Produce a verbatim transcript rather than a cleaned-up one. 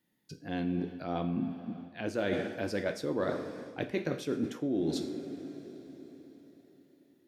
And um, as I as I got sober, I, I picked up certain tools